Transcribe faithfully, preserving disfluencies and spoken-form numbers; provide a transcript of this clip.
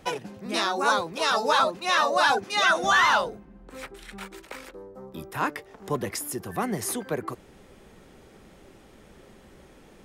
Miau, wow, miau, wow, miau, wow, miau, wow! I tak podekscytowane super...